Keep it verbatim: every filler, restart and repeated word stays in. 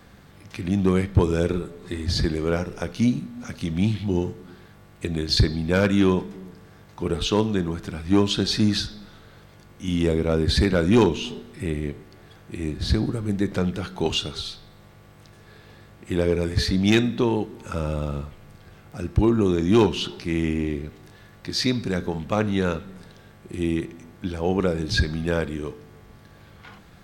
Qué lindo es poder eh, celebrar aquí, aquí mismo, en el seminario Corazón de nuestras diócesis, y agradecer a Dios eh, eh, seguramente tantas cosas. El agradecimiento a, al pueblo de Dios que, que siempre acompaña eh, la obra del seminario.